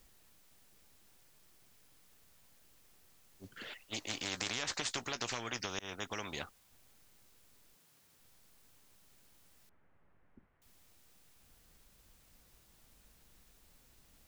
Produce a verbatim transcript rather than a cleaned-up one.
¿Y, y- y dirías que es tu plato favorito de, de Colombia?